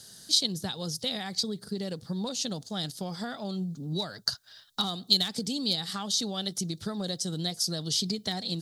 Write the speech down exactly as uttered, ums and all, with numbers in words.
that was there actually created a promotional plan for her own work um, in academia, how she wanted to be promoted to the next level. She did that in